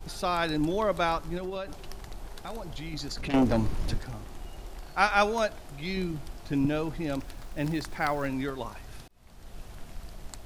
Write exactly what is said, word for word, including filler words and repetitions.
side and more about, you know what? I want Jesus' kingdom to come. I, I want you to know him and his power in your life.